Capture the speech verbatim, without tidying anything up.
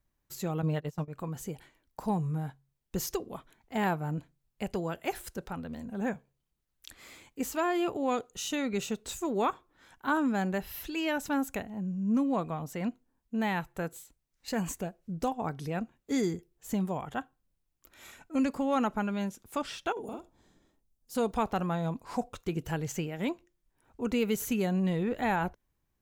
sociala medier som vi kommer se kommer bestå även ett år efter pandemin, eller hur? I Sverige år tjugohundratjugotvå använder fler svenskar än någonsin nätets tjänster dagligen i sin vardag. Under coronapandemins första år så pratade man ju om chockdigitalisering. Och det vi ser nu är att